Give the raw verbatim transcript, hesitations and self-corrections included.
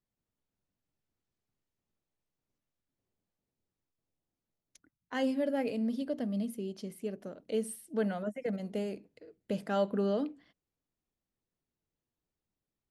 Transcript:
Ay, es verdad, en México también hay ceviche, es cierto. Es, bueno, básicamente eh, pescado crudo.